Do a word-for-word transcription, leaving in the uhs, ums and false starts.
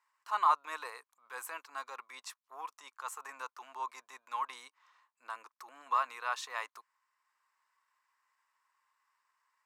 ಥನ್ ಆದ್ಮೇಲೆ Besant Nagar beach ಪೂರ್ತಿ ಕಸದಿಂದ ತುಂಬೋಗಿದ್ದಿದ್ ನೋಡಿ ನಂಗ್ ತುಂಬಾ ನಿರಾಶೆ ಆಯ್ತು.